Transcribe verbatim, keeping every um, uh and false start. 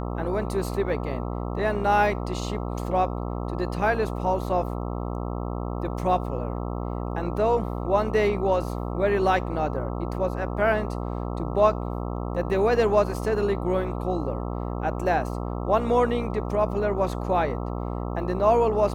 and went to sleep again. Day and night the ship throbbed to the tireless pulse of the propeller. And though one day was very like another, it was apparent to Buck that the weather was steadily growing colder. At last, one morning the propeller was quiet, and the narwhal was